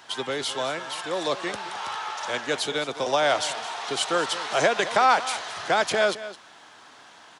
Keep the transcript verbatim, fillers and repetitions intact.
The baseline, still looking, and gets it in at the last to Sturtz. Ahead to Koch. Koch has